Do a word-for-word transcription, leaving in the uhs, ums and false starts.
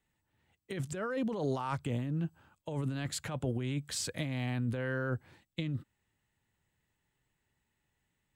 if they're able to lock in over the next couple weeks and they're in